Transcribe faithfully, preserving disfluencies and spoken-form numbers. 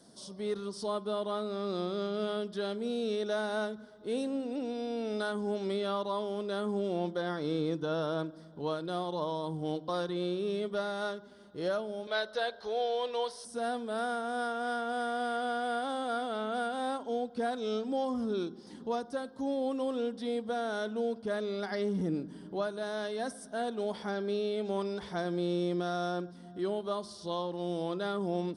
اصبر صبرا جميلا إنهم يرونه بعيدا ونراه قريبا يوم تكون السماء كالمهل وتكون الجبال كالعهن ولا يسأل حميم حميما يبصرونهم